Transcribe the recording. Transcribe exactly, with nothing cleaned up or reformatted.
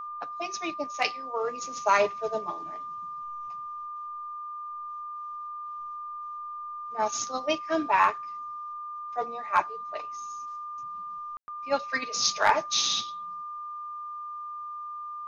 a place where you can set your worries aside for the moment. Now slowly come back from your happy place. Feel free to stretch.